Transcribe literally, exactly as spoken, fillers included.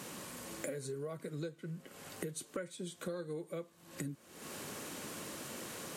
as the rocket lifted its precious cargo up in